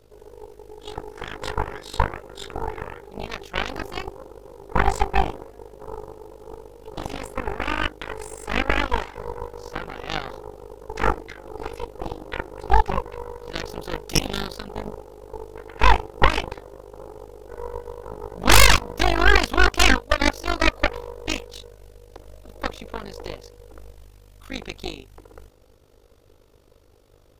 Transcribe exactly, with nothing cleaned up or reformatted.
Yeah, that's what I saw in the schoolyard. You mean that triangle thing? What does it mean? It is the moon of Samael. Samael? Don't let it be completed. Is that some sort of demon or something? Right, right. Well, do your eyes walk out when I've still got quick. Bitch. What the fuck's she put on this desk? Creepy key.